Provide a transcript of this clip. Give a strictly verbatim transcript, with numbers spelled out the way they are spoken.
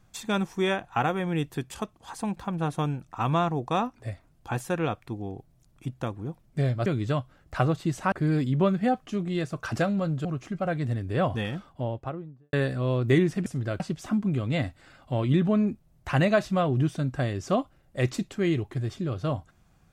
시간 후에 아랍에미리트 첫 화성 탐사선 아마로가 네. 발사를 앞두고 있다고요? 네, 맞죠. 다섯 시 사 그 이번 회합 주기에서 가장 먼저 출발하게 되는데요. 네. 어, 바로 이제 어, 내일 새벽입니다. 십삼 분경에 어, 일본 다네가시마 우주센터에서 에이치 투 에이 로켓에 실려서